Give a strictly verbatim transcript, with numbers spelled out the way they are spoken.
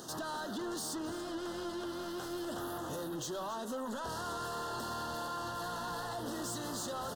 star you see. Enjoy the ride, this is your